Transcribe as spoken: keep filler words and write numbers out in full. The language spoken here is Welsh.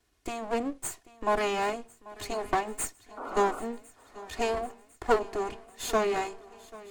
diwynt, moreau, rhywfaint, ddwfn, rhyw, powdwr, sioeau.